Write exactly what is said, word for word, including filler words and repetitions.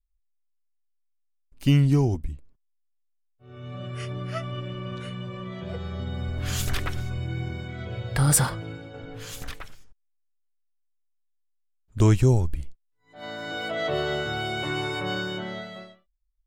金曜日。どうぞ。土曜日。